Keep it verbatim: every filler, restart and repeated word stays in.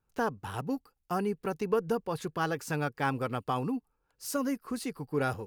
यस्ता भावुक अनि प्रतिबद्ध पशुपालकसँग काम गर्न पाउनु सधैँ खुसीको कुरा हो।